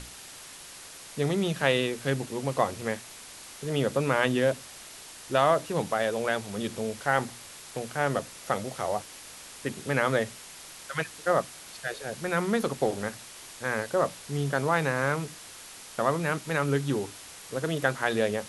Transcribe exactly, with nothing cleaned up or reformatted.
ยังไม่มีใครเคยบุกรุกมาก่อนใช่ไหมก็จะมีแบบต้นไม้เยอะแล้วที่ผมไปโรงแรมผมมันอยู่ตรงข้ามตรงข้ามแบบฝั่งภูเขาอะติดแม่น้ำเลยแล้วแม่น้ำก็แบบใช่ใช่แม่น้ำไม่สกปรกนะอ่าก็แบบมีการว่ายน้ำแต่ว่าแม่น้ำแม่น้ำลึกอยู่แล้วก็มีการพายเรืออย่างเงี้ย